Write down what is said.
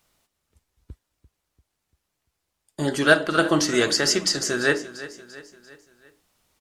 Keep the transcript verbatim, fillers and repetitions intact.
El jurat podrà concedir accèssit sense dret